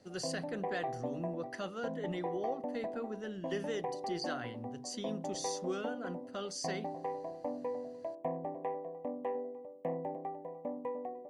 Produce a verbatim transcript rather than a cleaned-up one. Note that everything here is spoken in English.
The second bedroom were covered in a wallpaper with a livid design that seemed to swirl and pulsate.